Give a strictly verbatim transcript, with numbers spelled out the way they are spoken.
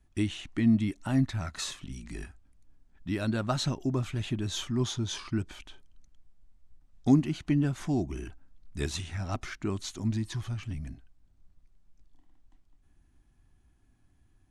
Ich bin die Eintagsfliege, die an der Wasseroberfläche des Flusses schlüpft. Und ich bin der Vogel, der sich herabstürzt, um sie zu verschlingen.